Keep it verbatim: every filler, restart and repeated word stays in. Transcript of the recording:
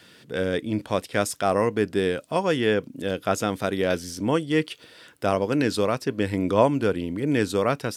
این پادکست قرار بده. آقای غضنفری عزیز، ما یک در واقع نظارت به هنگام داریم، یه نظارت از